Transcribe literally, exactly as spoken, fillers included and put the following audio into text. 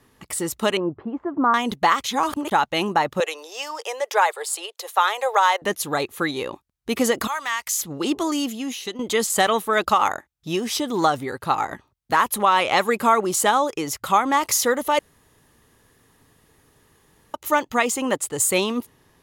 is putting peace of mind back shopping by putting you in the driver's seat to find a ride that's right for you. Because at CarMax, we believe you shouldn't just settle for a car. You should love your car. That's why every car we sell is CarMax certified upfront pricing that's the same